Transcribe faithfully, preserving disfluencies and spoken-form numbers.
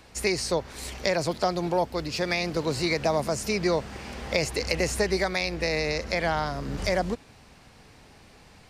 Stesso era soltanto un blocco di cemento così che dava fastidio ed esteticamente era, era brutto.